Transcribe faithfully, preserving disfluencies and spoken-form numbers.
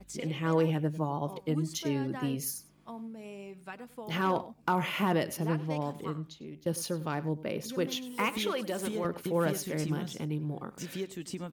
and how we have evolved into these, how our habits have evolved into just survival based, which actually doesn't work for us very much anymore.